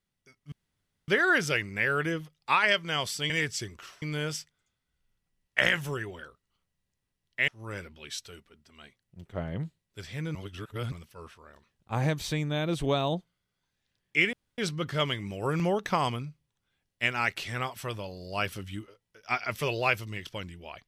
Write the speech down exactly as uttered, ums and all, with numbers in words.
there is a narrative I have now seen. It's in this everywhere. Incredibly stupid to me. Okay. That Hendon was in the first round. I have seen that as well. It is becoming more and more common, and I cannot for the life of you, I, for the life of me, explain to you why.